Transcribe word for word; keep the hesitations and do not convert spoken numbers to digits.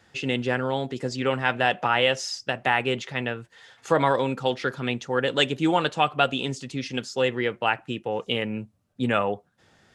in general, because you don't have that bias, that baggage kind of from our own culture coming toward it. Like if you want to talk about the institution of slavery of Black people in, you know,